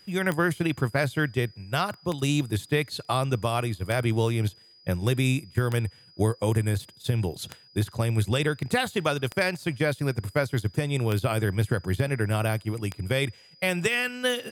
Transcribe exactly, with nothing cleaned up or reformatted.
University professor did not believe the sticks on the bodies of Abby Williams and Libby German were Odinist symbols. This claim was later contested by the defense, suggesting that the professor's opinion was either misrepresented or not accurately conveyed. And then